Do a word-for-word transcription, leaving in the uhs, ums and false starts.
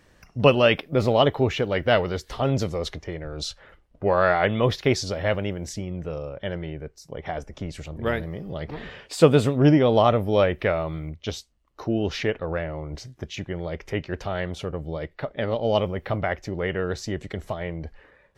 But like, there's a lot of cool shit like that where there's tons of those containers where in most cases I haven't even seen the enemy that's like has the keys or something. Right. You know what I mean? Like, right. So there's really a lot of like um, just cool shit around that you can like take your time sort of like, and a lot of like come back to later, see if you can find